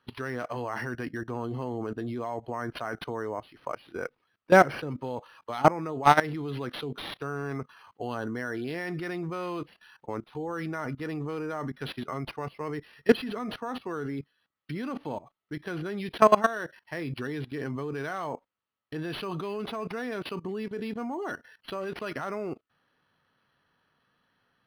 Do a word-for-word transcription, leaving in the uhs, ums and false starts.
Drea, oh, I heard that you're going home, and then you all blindside Tori while she flushes it. That simple, but I don't know why he was like so stern on Marianne getting votes, on Tori not getting voted out because she's untrustworthy. If she's untrustworthy, beautiful, because then you tell her, hey, Drea's getting voted out, and then she'll go and tell Drea, and she'll believe it even more. So it's like, I don't,